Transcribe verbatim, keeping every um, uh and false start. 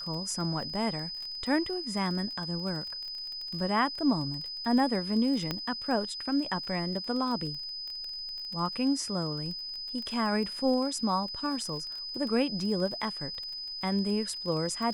Cole, somewhat better, turned to examine other work. But at the moment, another Venusian approached from the upper end of the lobby. Walking slowly, he carried four small parcels with a great deal of effort, and the explorers had